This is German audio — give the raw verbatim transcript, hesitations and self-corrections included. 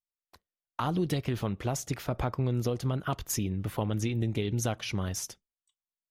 Aludeckel von Plastikverpackungen sollte man abziehen, bevor man sie in den gelben Sack schmeißt.